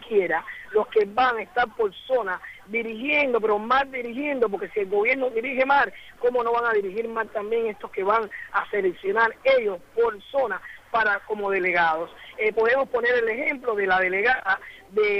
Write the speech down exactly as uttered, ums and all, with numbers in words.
quiera, los que van a estar por zona dirigiendo, pero mal dirigiendo, porque si el gobierno dirige mal, ¿cómo no van a dirigir mal también estos que van a seleccionar ellos por zona para como delegados? Eh, podemos poner el ejemplo de la delegada de